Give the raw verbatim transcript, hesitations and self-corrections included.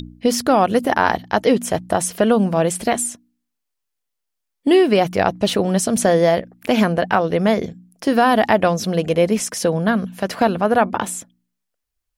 hur skadligt det är att utsättas för långvarig stress. Nu vet jag att personer som säger "det händer aldrig mig" tyvärr är de som ligger i riskzonen för att själva drabbas.